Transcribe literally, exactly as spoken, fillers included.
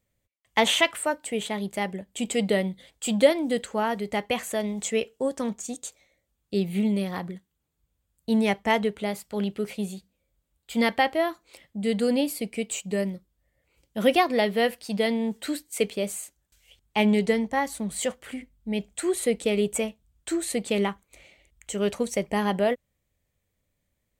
À chaque fois que tu es charitable, tu te donnes. Tu donnes de toi, de ta personne. Tu es authentique et vulnérable. Il n'y a pas de place pour l'hypocrisie. Tu n'as pas peur de donner ce que tu donnes. Regarde la veuve qui donne toutes ses pièces. Elle ne donne pas son surplus, mais tout ce qu'elle était, tout ce qu'elle a. Tu retrouves cette parabole.